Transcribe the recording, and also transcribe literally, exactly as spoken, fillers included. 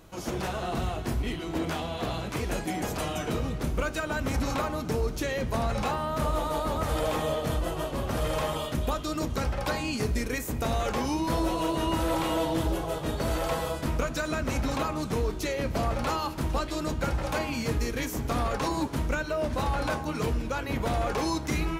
ప్రజల నిధులను దోచే వాళ్ళ పదును కత్తై ఎదిరిస్తాడు. ప్రజల నిధులను దోచే వాళ్ళ పదును కత్తై ఎదిరిస్తాడు. ప్రలోభాలకు లొంగని వాడు.